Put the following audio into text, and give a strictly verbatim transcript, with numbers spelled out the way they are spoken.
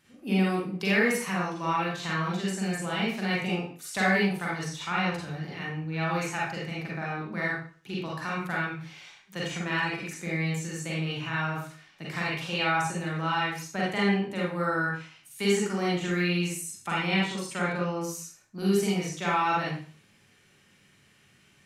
You know, Darius had a lot of challenges in his life, and I think starting from his childhood, and we always have to think about where people come from, the traumatic experiences they may have, the kind of chaos in their lives, but then there were physical injuries, financial struggles, losing his job, and